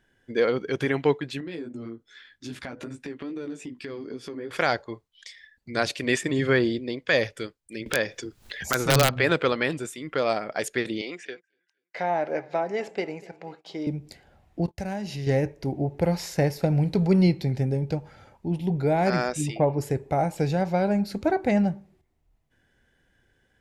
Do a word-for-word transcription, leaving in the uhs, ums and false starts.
Eu, eu teria um pouco de medo de ficar tanto tempo andando assim, porque eu, eu sou meio fraco. Acho que nesse nível aí, nem perto, nem perto. Mas valeu a Sim. pena, pelo menos, assim, pela a experiência? Cara, vale a experiência porque o trajeto, o processo é muito bonito, entendeu? Então, os lugares Ah, pelo sim. qual você passa já valem super a pena.